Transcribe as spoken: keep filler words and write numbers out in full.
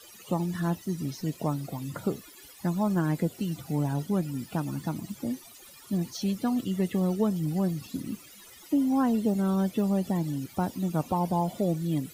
装他自己是观光客，然后拿一个地图来问你干嘛干嘛的。那其中一个就会问你问题，另外一个呢就会在你包那个包包后面